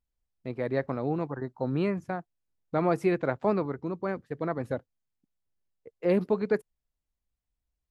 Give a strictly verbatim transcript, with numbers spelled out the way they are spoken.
Me quedaría con la uno porque comienza, vamos a decir, el trasfondo, porque uno puede- se pone a pensar. Es un poquito